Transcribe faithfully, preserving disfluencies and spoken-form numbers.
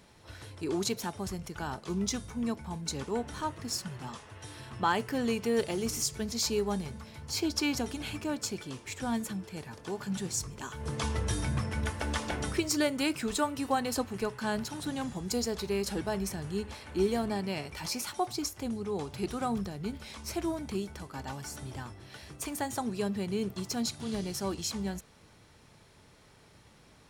이 오십사 퍼센트가 음주폭력 범죄로 파악됐습니다. 마이클 리드 앨리스 스프링스 시의원은 실질적인 해결책이 필요한 상태라고 강조했습니다. 퀸즐랜드의 교정기관에서 복역한 청소년 범죄자들의 절반 이상이 일 년 안에 다시 사법 시스템으로 되돌아온다는 새로운 데이터가 나왔습니다. 생산성위원회는 이천십구 년에서 이십 년